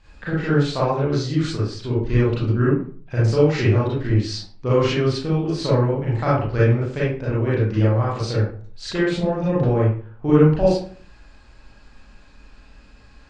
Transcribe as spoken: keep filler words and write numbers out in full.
Kircher saw that it was useless to appeal to the brute, and so she held her peace, though she was filled with sorrow in contemplating the fate that awaited the young officer, scarce more than a boy, who had impulsed